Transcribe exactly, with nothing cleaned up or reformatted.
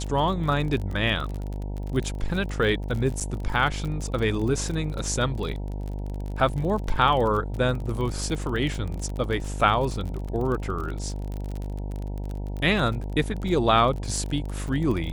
strong-minded man, which penetrate amidst the passions of a listening assembly, have more power than the vociferations of a thousand orators. And if it be allowed to speak freely,